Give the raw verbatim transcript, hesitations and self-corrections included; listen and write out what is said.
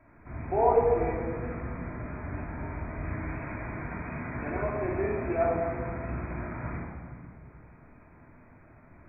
Porque tenemos tendencia